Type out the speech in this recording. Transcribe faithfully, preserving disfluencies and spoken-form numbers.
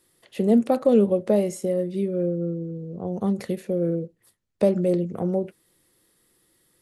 Je n'aime pas quand le repas est servi euh, en, en griffe euh, pêle-mêle, en mode